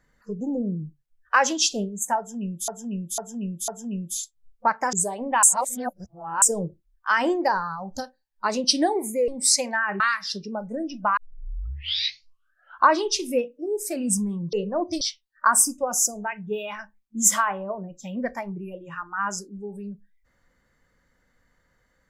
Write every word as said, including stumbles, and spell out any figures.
do mundo. A gente tem Estados Unidos, Estados Unidos, Estados Unidos, Estados Unidos, com a taxa ainda alta, ainda alta, a gente não vê um cenário baixo, de uma grande baixa. A gente vê, infelizmente, não tem a situação da guerra Israel, né, que ainda está em briga ali, Hamas, envolvendo